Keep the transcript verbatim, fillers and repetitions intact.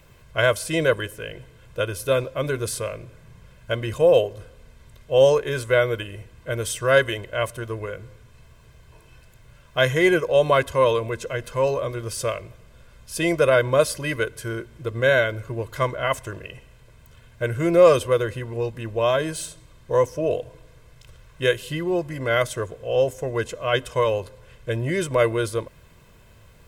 I have seen everything that is done under the sun, and behold, all is vanity and a striving after the wind. I hated all my toil in which I toil under the sun, seeing that I must leave it to the man who will come after me. And who knows whether he will be wise or a fool? Yet he will be master of all for which I toiled and used my wisdom.